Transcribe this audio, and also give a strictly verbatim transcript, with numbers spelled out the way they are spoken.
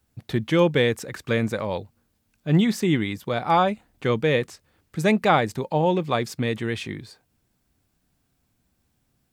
to Joe Bates Explains It All, a new series where I, Joe Bates, present guides to all of life's major issues.